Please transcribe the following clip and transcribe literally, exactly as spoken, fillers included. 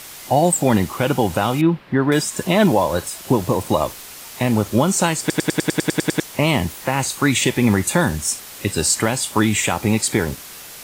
All for an incredible value your wrists and wallets will both love. And with one size fit and fast free shipping and returns, it's a stress-free shopping experience.